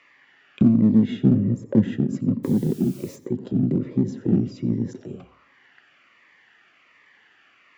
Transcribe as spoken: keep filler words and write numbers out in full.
Indonesia has assured Singapore that it is taking the haze very seriously.